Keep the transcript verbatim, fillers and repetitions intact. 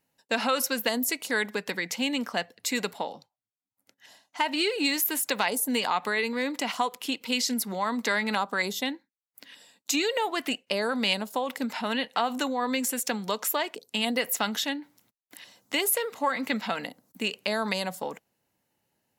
The hose was then secured with the retaining clip to the pole. Have you used this device in the operating room to help keep patients warm during an operation? Do you know what the air manifold component of the warming system looks like and its function? This important component, the air manifold,